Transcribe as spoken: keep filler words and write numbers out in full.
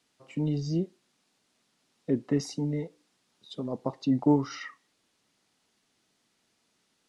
La Tunisie est dessinée sur la partie gauche.